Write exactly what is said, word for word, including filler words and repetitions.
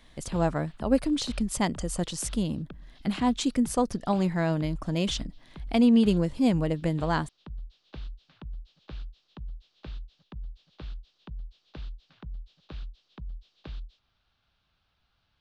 is, however, that Wickham should consent to such a scheme, and had she consulted only her own inclination, any meeting with him would have been the last.